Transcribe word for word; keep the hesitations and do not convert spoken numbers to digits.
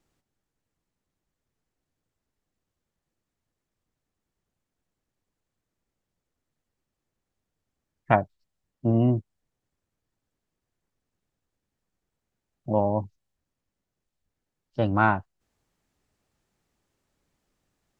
ครับอืมโอ้เก่งมาก